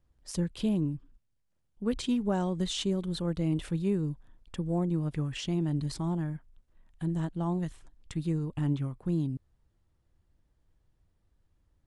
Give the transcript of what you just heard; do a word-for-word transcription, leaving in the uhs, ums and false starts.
Sir King, wit ye well this shield was ordained for you, to warn you of your shame and dishonour, and that longeth to you and your queen.